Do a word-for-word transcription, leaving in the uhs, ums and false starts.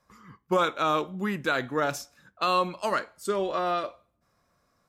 But uh, we digress. Um, all right, so uh,